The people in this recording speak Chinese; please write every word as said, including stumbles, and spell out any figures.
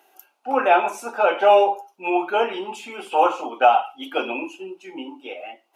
布良斯克州姆格林区所属的一个农村居民点。